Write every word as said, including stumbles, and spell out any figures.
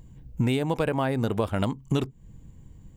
നിയമപരമായ നിർവഹണം നിർ